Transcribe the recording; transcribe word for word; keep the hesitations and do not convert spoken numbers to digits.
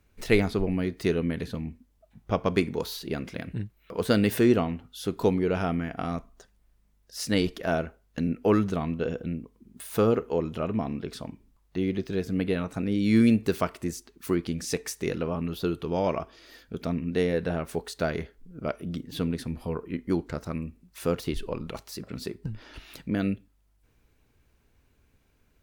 trean så var man ju till och med liksom pappa Big Boss egentligen. Mm. Och sen i fyran så kom ju det här med att Snake är en åldrande, en föråldrad man liksom. Det är ju lite det som är grejen, att han är ju inte faktiskt freaking sextio eller vad han nu ser ut att vara. Utan det är det här Fox Die som liksom har gjort att han förtidsåldrats i princip. Mm. Men